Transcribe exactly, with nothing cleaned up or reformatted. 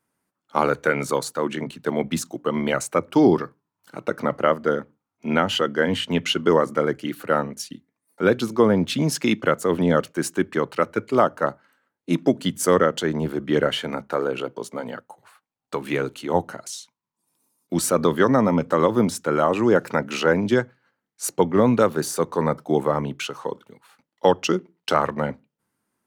Ale ten został dzięki temu biskupem miasta Tours. A tak naprawdę nasza gęś nie przybyła z dalekiej Francji, lecz z golęcińskiej pracowni artysty Piotra Tetlaka i póki co raczej nie wybiera się na talerze poznaniaków. To wielki okaz. Usadowiona na metalowym stelażu jak na grzędzie, spogląda wysoko nad głowami przechodniów. Oczy czarne,